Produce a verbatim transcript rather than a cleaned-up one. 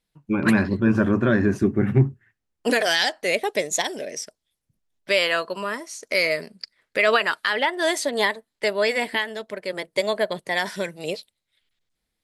Me, me hace pensarlo otra vez, es súper. ¿Verdad? Te deja pensando eso. Pero, ¿cómo es? Eh, pero bueno, hablando de soñar, te voy dejando porque me tengo que acostar a dormir.